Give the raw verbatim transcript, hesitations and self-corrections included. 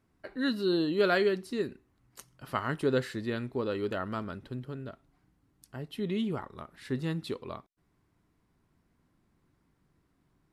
日子越来越近，反而觉得时间过得有点慢慢吞吞的。哎，距离远了，时间久了，